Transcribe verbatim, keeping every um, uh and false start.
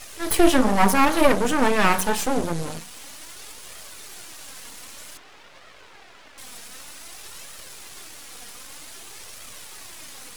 那确实很划算，而且也不是很远啊，才十五分钟。